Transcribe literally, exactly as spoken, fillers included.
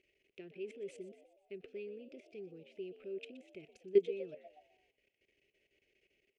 Dantes listened and plainly distinguished the approaching steps of the jailer.